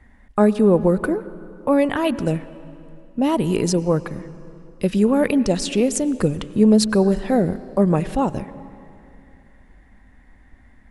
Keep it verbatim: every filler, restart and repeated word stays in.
Are you a worker or an idler? Maddie is a worker. If you are industrious and good, you must go with her or my father.